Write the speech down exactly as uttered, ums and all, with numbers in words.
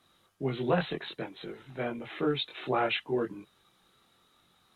was less expensive than the first Flash Gordon.